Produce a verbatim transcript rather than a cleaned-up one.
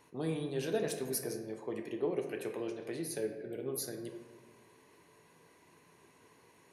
Мы не ожидали, что высказанные в ходе переговоров противоположные позиции обернутся не